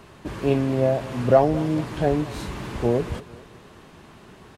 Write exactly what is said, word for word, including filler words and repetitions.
in a browny trench coat.